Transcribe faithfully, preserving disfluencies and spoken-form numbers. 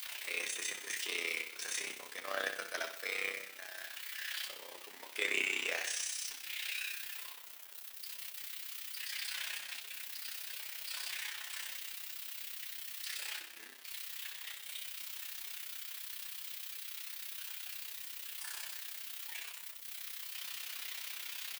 este, sientes que, pues así, como que no vale tanta la pena, o como que dirías.